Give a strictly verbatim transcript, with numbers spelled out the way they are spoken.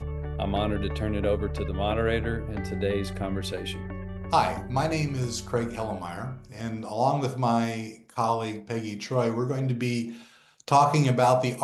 I'm honored to turn it over to the moderator in today's conversation. Hi, my name is Craig Hellemeyer, and along with my colleague Peggy Troy, we're going to be talking about the